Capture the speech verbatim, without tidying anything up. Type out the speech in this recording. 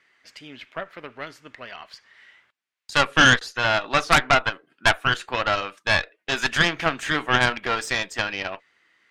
as teams prep for the runs to the playoffs. So first, uh, let's talk about the, that first quote of that. It was a dream come true for him to go to San Antonio.